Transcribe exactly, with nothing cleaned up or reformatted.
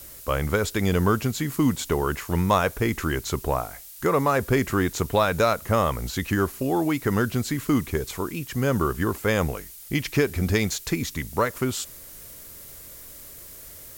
by investing in emergency food storage from My Patriot Supply. Go to my patriot supply dot com and secure four-week emergency food kits for each member of your family. Each kit contains tasty breakfast,